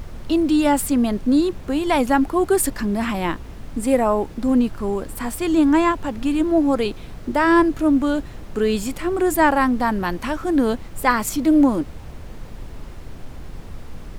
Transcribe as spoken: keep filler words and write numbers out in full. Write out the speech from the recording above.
India सिमेन्टनि बै लाइजामखौ गोसोखांनो हाया, जेराव ध'नीखौ सासे लेङाइ आफादगिरि महरै दानफ्रोमबो ब्रैजिथाम रोजा रां दान बान्था होनो जासिदोंमोन।